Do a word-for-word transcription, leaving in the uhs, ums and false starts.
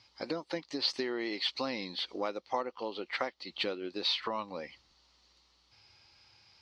I don't think this theory explains why the particles attract each other this strongly.